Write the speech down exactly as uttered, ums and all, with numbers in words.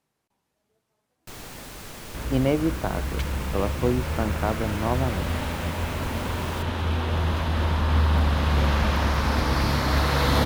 Inevitável, ela foi espancada novamente.